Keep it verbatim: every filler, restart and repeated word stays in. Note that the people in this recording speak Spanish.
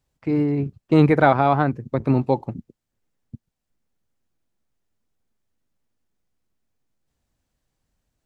¿Qué, en qué trabajabas antes? Cuéntame un poco.